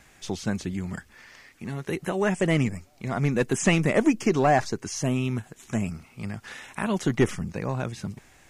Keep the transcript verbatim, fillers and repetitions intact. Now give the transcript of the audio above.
sense of humor. You know, they, they'll laugh at anything. You know, I mean, at the same thing. Every kid laughs at the same thing, you know. Adults are different. They all have some